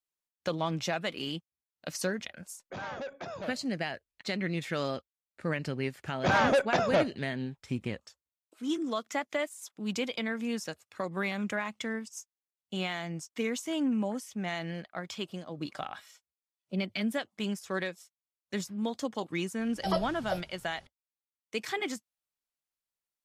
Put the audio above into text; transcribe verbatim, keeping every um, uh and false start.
the longevity of surgeons. Question about gender neutral parental leave policy. Why wouldn't men take it? We looked at this. We did interviews with program directors, and they're saying most men are taking a week off. And it ends up being sort of, there's multiple reasons. And one of them is that they kind of just